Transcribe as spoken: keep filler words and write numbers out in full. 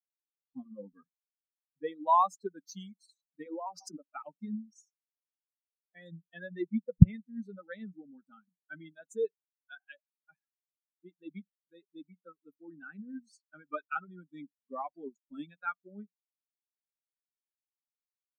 hungover. They lost to the Chiefs. They lost to the Falcons. And and then they beat the Panthers and the Rams one more time. I mean, that's it. I, I, I, they beat they, they beat the, the 49ers. I mean, but I don't even think Garoppolo was playing at that point.